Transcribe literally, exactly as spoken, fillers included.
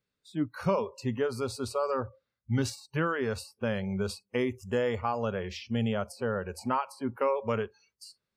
Sukkot. He gives us this other mysterious thing, this eighth day holiday, Shmini Atzeret. It's not Sukkot, but it's